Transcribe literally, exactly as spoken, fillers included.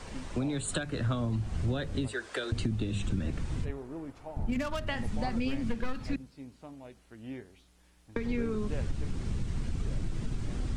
When you're stuck at home, what is your go-to dish to make? They were really tall. You know what that that means? The go-to. I hadn't seen sunlight for years. But you.